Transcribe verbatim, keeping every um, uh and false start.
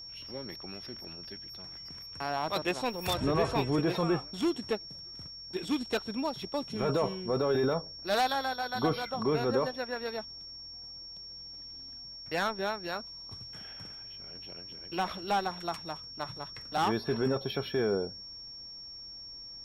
Je vois, mais comment on fait pour monter, putain? Ah, attends, ah, descendre, moi, non, non, descendre, vous descendez. Zou, t'es Zou, t'es à côté de moi, je sais pas où tu... Vador, tu... Vador, il est là. Là, là, là, là, là, là, gauche, Vador, gauche, viens, Vador. Viens, viens, viens, viens. Viens, viens, viens. J'arrive, j'arrive, j'arrive. Là, là, là, là, là, là, là, là. Je vais essayer de venir te chercher. Euh...